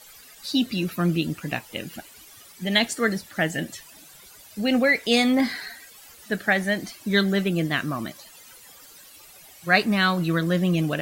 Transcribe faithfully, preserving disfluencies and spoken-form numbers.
keep you from being productive. The next word is present. When we're in the present, you're living in that moment. Right now, you are living in whatever